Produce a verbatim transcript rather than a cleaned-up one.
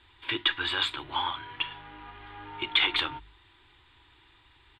fit to possess the wand. It takes a